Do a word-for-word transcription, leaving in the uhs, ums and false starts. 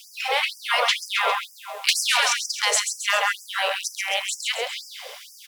Can anyone know if your business has never experienced it?